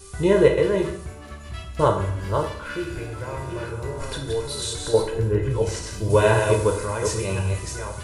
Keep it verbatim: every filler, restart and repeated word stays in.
Near the L A thunder creeping down towards the spot in the east where it was rising